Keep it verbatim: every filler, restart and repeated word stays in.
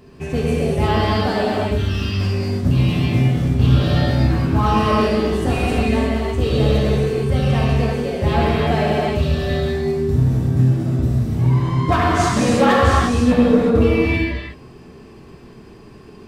Watch me, watch me.